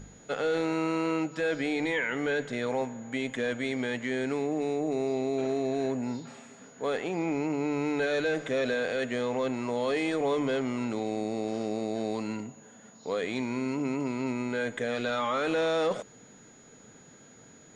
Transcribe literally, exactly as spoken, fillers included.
أنت بنعمة ربك بمجنون وإن لك لأجرا غير ممنون وإنك لعلى